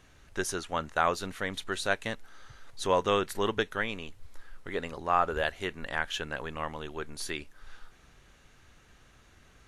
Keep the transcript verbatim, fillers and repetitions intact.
This is one thousand frames per second. So although it's a little bit grainy, we're getting a lot of that hidden action that we normally wouldn't see.